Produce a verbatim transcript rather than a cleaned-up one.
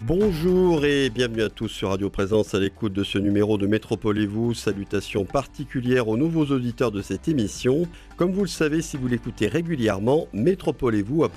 Bonjour et bienvenue à tous sur Radio Présence à l'écoute de ce numéro de Métropole et vous. Salutations particulières aux nouveaux auditeurs de cette émission. Comme vous le savez, si vous l'écoutez régulièrement, Métropole et vous a